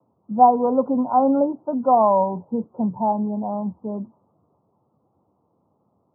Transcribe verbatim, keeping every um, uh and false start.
They were looking only for gold, his companion answered.